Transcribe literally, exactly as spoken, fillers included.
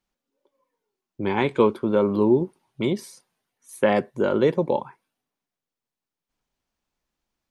"May I go to the loo, miss?" said the little boy.